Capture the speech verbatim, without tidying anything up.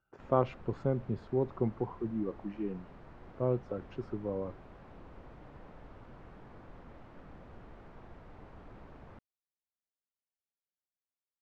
Twarz posępnie słodką pochyliła ku ziemi, w palcach przesuwała